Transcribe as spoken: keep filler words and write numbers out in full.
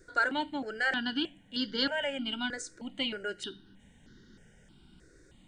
పరమాత్మ ఉన్నారన్నది ఈ దేవాలయ నిర్మాణ స్ఫూర్తి ఉండొచ్చు.